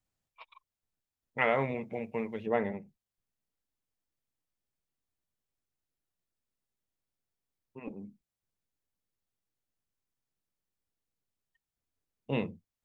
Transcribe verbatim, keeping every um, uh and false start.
อ่าแล้วมุมมุมคุณคุณคิดว่าไงอืมอืม